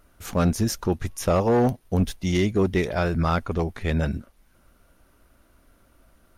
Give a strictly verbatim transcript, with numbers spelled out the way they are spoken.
Francisco Pizarro und Diego de Almagro kennen.